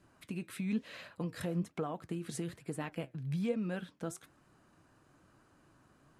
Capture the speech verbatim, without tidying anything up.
Gefühl und können plagte Eifersüchtige sagen, wie man das